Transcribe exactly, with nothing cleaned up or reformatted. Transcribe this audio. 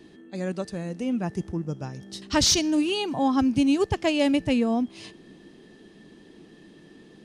הילדות והילדים והטיפול בבית. השינויים או המדיניות הקיימת היום